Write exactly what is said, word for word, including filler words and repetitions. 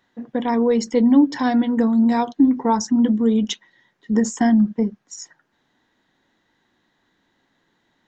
but I wasted no time in going out and crossing the bridge to the sand pits.